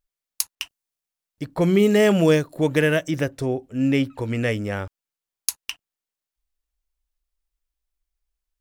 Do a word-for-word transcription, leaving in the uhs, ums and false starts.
ikũmi na ĩmwe kuongerera ithatũ nĩ ikũmi na inya.